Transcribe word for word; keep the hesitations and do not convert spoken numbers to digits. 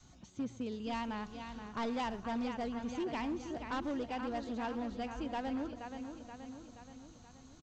siciliana al llarg de més de vint-i-cinc anys, ha publicat diversos àlbums d'èxit, ha venut